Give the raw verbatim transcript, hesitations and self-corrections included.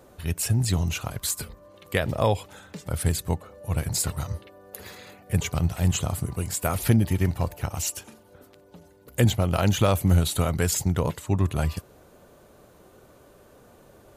Rezension schreibst. Gern auch bei Facebook oder Instagram. Entspannt einschlafen übrigens, da findet ihr den Podcast. Entspannt einschlafen hörst du am besten dort, wo du gleich